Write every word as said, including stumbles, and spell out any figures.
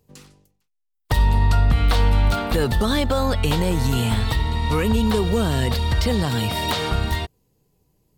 The Bible in a Year, bringing the Word to life.